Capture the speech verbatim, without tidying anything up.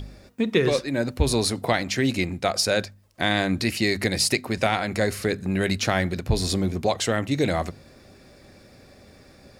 It did. But, you know, the puzzles were quite intriguing, that said. And if you're going to stick with that and go for it and really try and with the puzzles and move the blocks around, you're going to have a